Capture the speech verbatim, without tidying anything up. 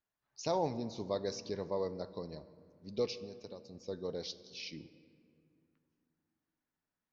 "Całą więc uwagę skierowałem na konia, widocznie tracącego resztki sił."